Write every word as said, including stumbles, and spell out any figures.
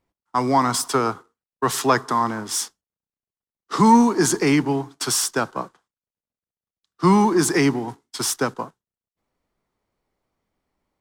I want us to reflect on is, who is able to step up? Who is able to step up?